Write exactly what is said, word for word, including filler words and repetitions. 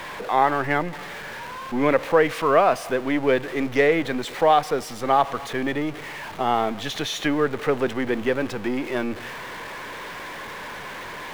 honor him. We want to pray for us that we would engage in this process as an opportunity um, just to steward the privilege we've been given to be in